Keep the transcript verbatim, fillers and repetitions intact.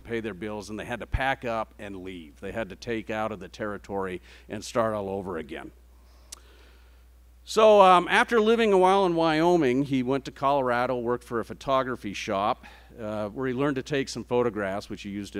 pay their bills, and they had to pack up and leave. They had to take out of the territory and start all over again. So um, after living a while in Wyoming, he went to Colorado, worked for a photography shop, uh, where he learned to take some photographs, which he used